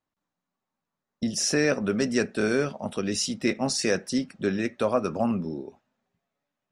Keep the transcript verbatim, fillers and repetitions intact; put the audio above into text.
Il sert de médiateur entre les cités hanséatiques de l'électorat de Brandebourg.